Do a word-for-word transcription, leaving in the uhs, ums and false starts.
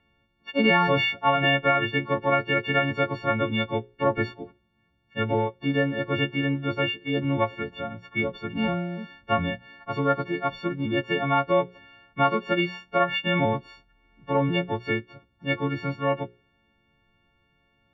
Což ale ne právě si korporace radši dá něco jako srandovní, jako propisku. Nebo týden, jakože týden dostaneš jednu wafli, třeba takový absurdní. Tam je. A jsou to jako ty absurdní věci a má to, má to celý strašně moc pro mě pocit, jako když jsem studoval po